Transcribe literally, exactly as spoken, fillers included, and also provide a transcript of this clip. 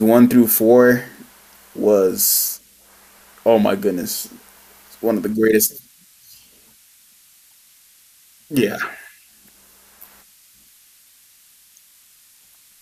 one through four was, oh my goodness, one of the greatest. Yeah.